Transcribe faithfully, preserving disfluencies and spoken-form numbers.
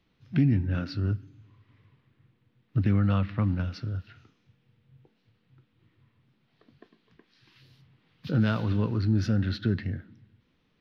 been in Nazareth, but they were not from Nazareth. And that was what was misunderstood here.